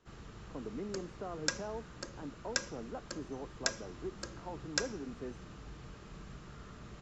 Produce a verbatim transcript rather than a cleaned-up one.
condominium-style hotels, and ultra-luxe resorts like the Ritz-Carlton Residences